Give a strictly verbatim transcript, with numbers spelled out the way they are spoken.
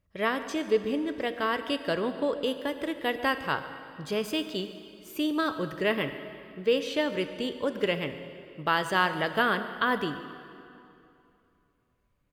राज्य विभिन्न प्रकार के करों को एकत्र करता था, जैसे कि सीमा उद्ग्रहण, वेश्यावृत्ति उद्ग्रहण, बाजार लगान आदि।